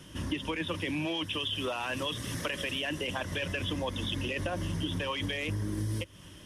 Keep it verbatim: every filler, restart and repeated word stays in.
y es por eso que muchos ciudadanos preferían dejar perder su motocicleta, y usted hoy ve